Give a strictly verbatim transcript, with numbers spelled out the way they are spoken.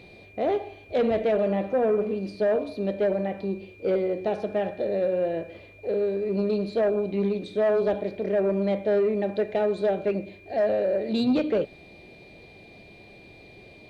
Eh? E me te wana kol linsous, me te wana ki tässä pärt un linsou, du linsous, après tu rewan met une autre causa, enfin, ligne que.